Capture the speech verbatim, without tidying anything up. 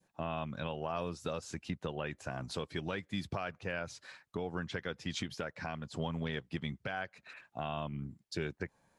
Um, it allows us to keep the lights on. So if you like these podcasts, go over and check out teachhoops dot com. It's one way of giving back um, to, to